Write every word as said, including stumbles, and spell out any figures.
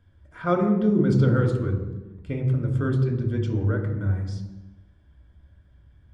"How do you do, Mister Hurstwood?" came from the first individual recognized.